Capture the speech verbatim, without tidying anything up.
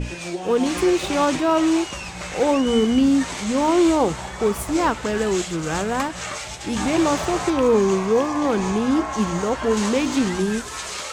Òní tí ń ṣe ọjọ́rú, oòrùn ni yóò ràn, kò sí àpẹẹrẹ òjò rárá. Ìgbélọsókè oòrùn yóò ràn ní ìlọ́po méjì ní